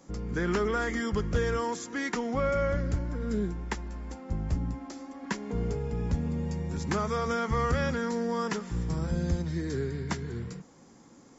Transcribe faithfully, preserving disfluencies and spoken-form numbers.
They look like you, but they don't speak a word. There's nothing there for anyone to find here.